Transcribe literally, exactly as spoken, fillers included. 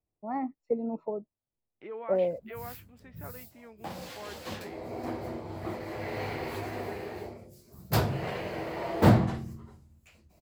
não é? Se ele não for... Eu acho, é... eu acho, não sei se a lei tem algum suporte pra isso.